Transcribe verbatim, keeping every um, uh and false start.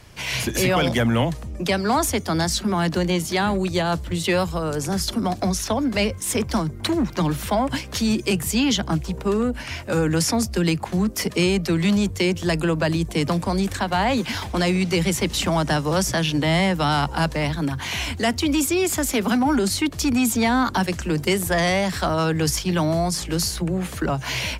C'est, c'est quoi on... le gamelan ? Gamelan, c'est un instrument indonésien où il y a plusieurs euh, instruments ensemble, mais c'est un tout, dans le fond, qui exige un petit peu euh, le sens de l'écoute et de l'unité, de la globalité. Donc, on y travaille. On a eu des réceptions à Davos, à Genève, à, à Berne. La Tunisie, ça, c'est vraiment le sud tunisien avec le désert, euh, le silence, le souffle.